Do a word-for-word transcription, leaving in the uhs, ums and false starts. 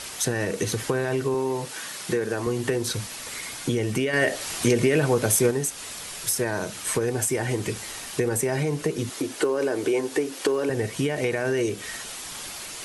O sea, eso fue algo de verdad muy intenso. Y el día, y el día de las votaciones, o sea, fue demasiada gente, demasiada gente y, y todo el ambiente y toda la energía era de,